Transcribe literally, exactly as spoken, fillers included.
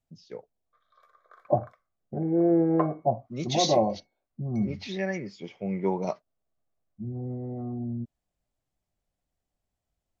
ですよ。あ、えー、あ、日中し、まだ、うん、日中じゃないんですよ、本業が。うーん。